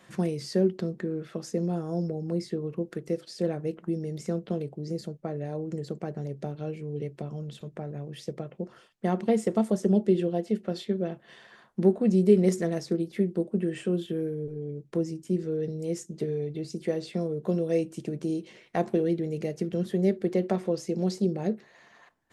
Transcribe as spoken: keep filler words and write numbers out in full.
L'enfant est seul, donc heu, forcément, à un moment, il se retrouve peut-être seul avec lui, même si on entend les cousins ne sont pas là ou ils ne sont pas dans les parages ou les parents ne sont pas là ou je sais pas trop. Mais après, c'est pas forcément péjoratif parce que, bah, beaucoup d'idées naissent dans la solitude, beaucoup de choses, heu, positives, heu, naissent de de situations, heu, qu'on aurait étiquetées a priori de négatives. Donc ce n'est peut-être pas forcément si mal.